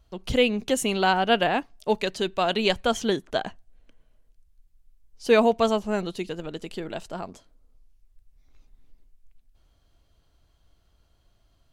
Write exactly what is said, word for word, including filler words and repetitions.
och kränka sin lärare och att typ bara retas lite. Så jag hoppas att han ändå tyckte att det var lite kul efterhand.